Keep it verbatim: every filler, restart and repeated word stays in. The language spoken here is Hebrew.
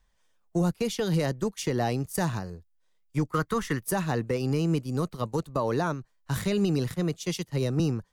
הוא הקשר ההדוק שלה עם צה"ל. יוקרתו של צה"ל בעיני מדינות רבות בעולם, החל ממלחמת ששת הימים